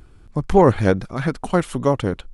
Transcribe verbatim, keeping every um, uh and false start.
My poor head, I had quite forgot it.